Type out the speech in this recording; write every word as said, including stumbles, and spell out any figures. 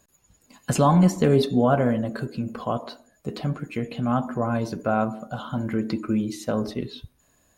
As long as there is water in a cooking pot, the temperature cannot rise above a hundred degrees Celsius.